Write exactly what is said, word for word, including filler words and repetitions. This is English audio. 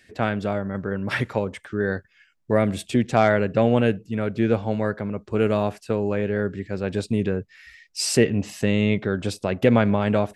Times I remember in my college career where I'm just too tired. I don't want to, you know, do the homework. I'm going to put it off till later because I just need to sit and think or just like get my mind off